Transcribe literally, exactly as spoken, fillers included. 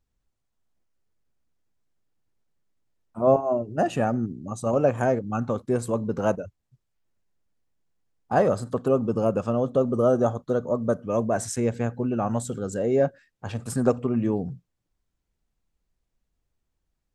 اه ماشي يا عم، اصل هقول لك حاجه، ما انت قلت لي وجبه غدا. ايوه، اصل انت قلت لي وجبه غدا، فانا قلت وجبه غدا دي احط لك وجبه تبقى وجبه اساسيه فيها كل العناصر الغذائيه عشان تسندك طول اليوم.